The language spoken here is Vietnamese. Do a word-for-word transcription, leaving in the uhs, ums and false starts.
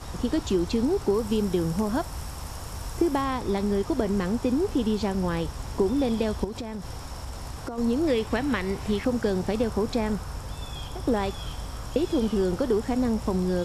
khi có triệu chứng của viêm đường hô hấp. Thứ ba là người có bệnh mãn tính khi đi ra ngoài cũng nên đeo khẩu trang. Còn những người khỏe mạnh thì không cần phải đeo khẩu trang. Các loại ấy thông thường có đủ khả năng phòng ngừa